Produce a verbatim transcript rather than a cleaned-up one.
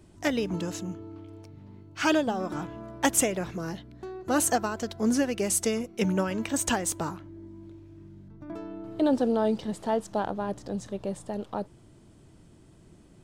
erleben dürfen. Hallo Laura, erzähl doch mal, was erwartet unsere Gäste im neuen Kristall-Spa? In unserem neuen Kristall-Spa erwartet unsere Gäste ein Ort